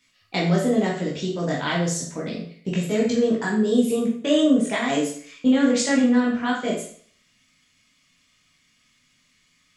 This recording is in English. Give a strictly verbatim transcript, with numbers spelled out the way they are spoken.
and wasn't enough for the people that I was supporting because they're doing amazing things, guys. You know, they're starting nonprofits.